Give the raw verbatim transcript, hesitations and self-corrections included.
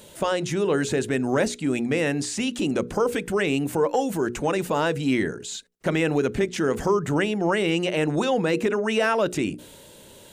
Fine Jewelers has been rescuing men seeking the perfect ring for over twenty-five years. Come in with a picture of her dream ring and we'll make it a reality.